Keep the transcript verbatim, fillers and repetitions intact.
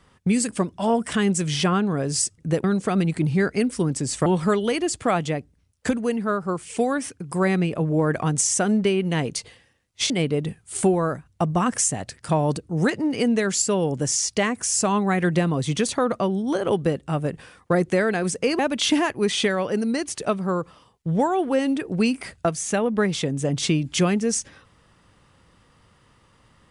Music from all kinds of genres that learn from and you can hear influences from. Well, her latest project could win her her fourth Grammy Award on Sunday night. She nominated for a box set called Written in Their Soul, the Stax Songwriter Demos. You just heard a little bit of it right there, and I was able to have a chat with Cheryl in the midst of her whirlwind week of celebrations, and she joins us